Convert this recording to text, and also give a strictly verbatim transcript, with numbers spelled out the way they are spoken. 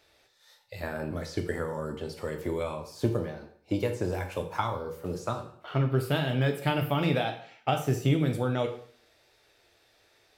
And my superhero origin story, if you will, Superman, he gets his actual power from the sun. one hundred percent. And it's kind of funny that us as humans, we're no